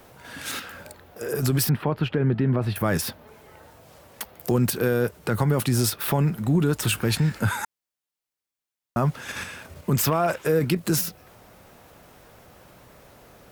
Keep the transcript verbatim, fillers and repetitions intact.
äh, so ein bisschen vorzustellen mit dem, was ich weiß. Und äh, da kommen wir auf dieses von Gude zu sprechen. Und zwar äh, gibt es